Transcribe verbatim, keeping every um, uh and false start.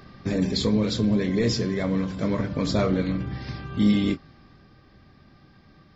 La gente, somos, somos la iglesia, digamos, los que estamos responsables, ¿no? Y